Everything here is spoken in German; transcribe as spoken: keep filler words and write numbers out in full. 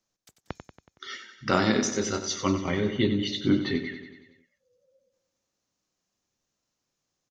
Daher ist der Satz von Weil hier nicht gültig.